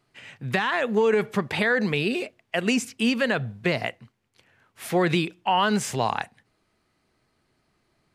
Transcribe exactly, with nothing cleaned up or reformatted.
That would have prepared me, at least even a bit, for the onslaught